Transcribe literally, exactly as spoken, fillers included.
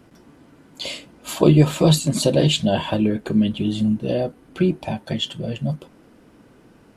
For your first installation, I highly recommend using the pre-packaged version of